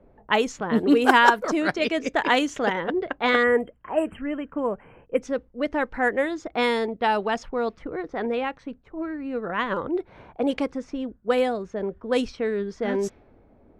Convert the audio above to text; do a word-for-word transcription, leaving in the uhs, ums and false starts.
Iceland. We have two right. tickets to Iceland, and it's really cool. It's a, with our partners and uh, Westworld Tours, and they actually tour you around, and you get to see whales and glaciers and... That's